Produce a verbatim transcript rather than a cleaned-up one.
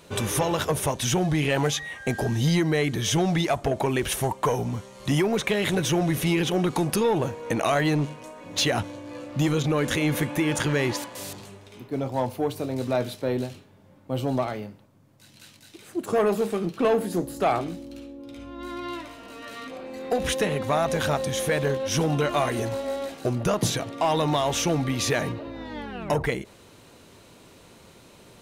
Toevallig een vat zombieremmers en kon hiermee de zombie-apocalyps voorkomen. De jongens kregen het zombievirus onder controle. En Arjen, tja, die was nooit geïnfecteerd geweest. We kunnen gewoon voorstellingen blijven spelen, maar zonder Arjen. Het voelt gewoon alsof er een kloof is ontstaan. Op Sterk Water gaat dus verder zonder Arjen. Omdat ze allemaal zombies zijn. Oké. Okay.